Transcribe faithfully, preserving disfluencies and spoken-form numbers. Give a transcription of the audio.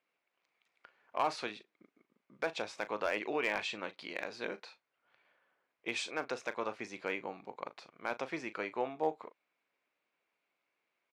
Az, hogy becsesznek oda egy óriási nagy kijelzőt, és nem tesznek oda fizikai gombokat. Mert a fizikai gombok